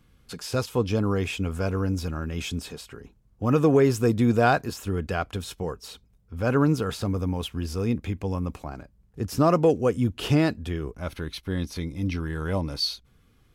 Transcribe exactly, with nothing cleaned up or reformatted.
successful generation of veterans in our nation's history. One of the ways they do that is through adaptive sports. Veterans are some of the most resilient people on the planet. It's not about what you can't do after experiencing injury or illness.